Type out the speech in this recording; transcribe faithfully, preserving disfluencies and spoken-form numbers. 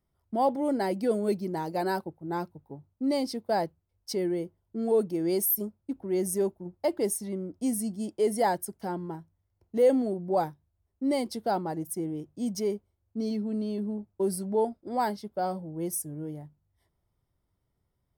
ma ọ bụrụ na gị onwe gị na-aga n'akụkụ n'akụkụ. Nne Nchịkwa chere nwa oge wee sị, "I kwuru eziokwu, ekwesịrị m izi gị ezi atụ ka mma. Lee m ugbu a." Nne Nchịkwa malitere ije n'ihu n'ihu ozugbo nwa Nchịkwa ahụ wee soro ya.